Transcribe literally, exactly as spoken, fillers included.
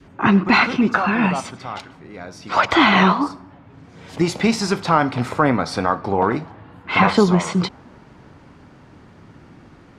I'm back in class. What the hell? These pieces of time can frame us in our glory. I have to listen to